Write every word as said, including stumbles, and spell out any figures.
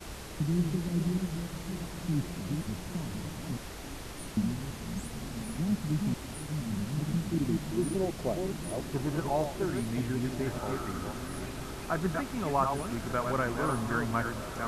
Because it is all thirty major new baseball teams. I've been thinking a lot this week about what I learned during my